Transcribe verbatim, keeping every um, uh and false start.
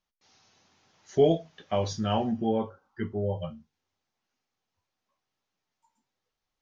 Vogt aus Naumburg, geboren.